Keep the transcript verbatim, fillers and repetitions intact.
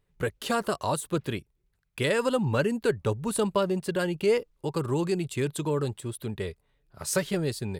ప్రఖ్యాత ఆసుపత్రి కేవలం మరింత డబ్బు సంపాదించడానికే ఒక రోగిని చేర్చుకోవడం చూస్తుంటే అసహ్యమేసింది.